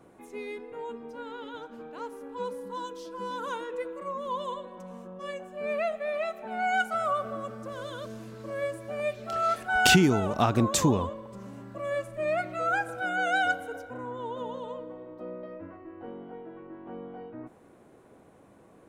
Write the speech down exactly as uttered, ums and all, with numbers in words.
Hinunter, das Posthorn schallt im Grund, mein Ziel wird mir so munter, grüß dich aus Kio Agentur. Grüß dich aus Herzensgrund.